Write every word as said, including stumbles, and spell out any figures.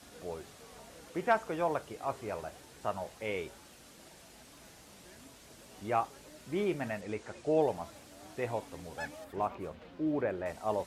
pois. Pitäisikö jollekin asialle sanoa ei? Ja viimeinen, eli kolmas tehottomuuden laki on uudelleen aloittaminen.